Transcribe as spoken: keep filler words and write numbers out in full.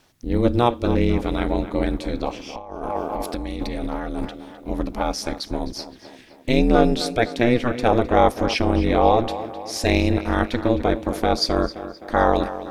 You would not believe, and I won't go into the horror of the media in Ireland over the past six months. England, Spectator, Telegraph were showing the odd, sane article by Professor Carl